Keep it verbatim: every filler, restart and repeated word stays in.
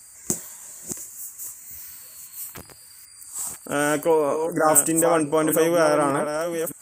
ഗ്രാഫ്റ്റിന്റെ one point five വയറാണ്.